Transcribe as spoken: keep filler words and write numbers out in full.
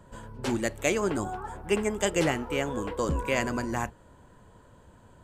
Gulat kayo no? Ganyan kagalante ang Munton, kaya naman lahat